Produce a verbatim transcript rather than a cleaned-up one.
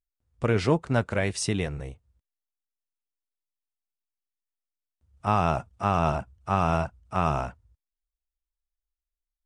Прыжок на край вселенной. А, а, а, а.